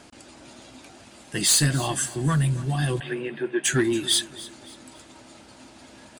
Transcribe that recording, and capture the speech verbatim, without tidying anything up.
They set off, running wildly into the trees.